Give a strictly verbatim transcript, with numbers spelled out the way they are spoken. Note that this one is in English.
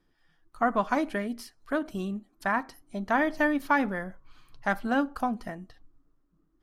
Carbohydrates, protein, fat, and dietary fiber have low content.